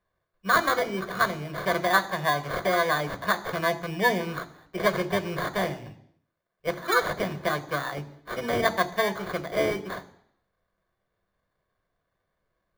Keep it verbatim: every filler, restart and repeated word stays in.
None of these onions that have ever had a sterilized cut from open wounds because it didn't stain. If Hoskins got died, she made up a poultice of eggs,